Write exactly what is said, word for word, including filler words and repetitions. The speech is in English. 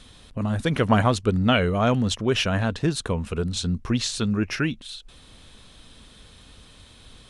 When I think of my husband now, I almost wish I had his confidence in priests and retreats.